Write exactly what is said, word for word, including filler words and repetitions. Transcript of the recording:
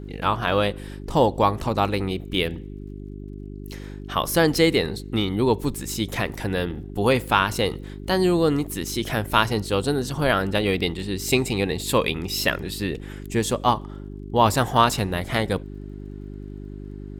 然后还会透光透到另一边。好，虽然这一点你如果不仔细看可能不会发现，但如果你仔细看发现之后，真的是会让人家有一点就是心情有点受影响，就是觉得说哦，我好像花钱来看一个